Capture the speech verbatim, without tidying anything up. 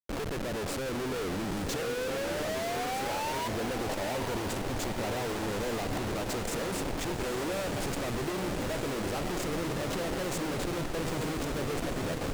¿Qué te pareció el hilo de Luigi? De medica altor instituții care au un rol activ în acest sens și împreună să stabilim datele exacte și să vedem după aceea care sunt măsurile care sunt soluții de stabilitate.